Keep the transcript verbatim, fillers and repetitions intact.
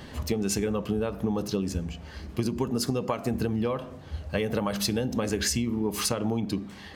porque tivemos essa grande oportunidade que não materializamos. Depois o Porto na segunda parte entra melhor, aí entra mais pressionante, mais agressivo, a forçar muito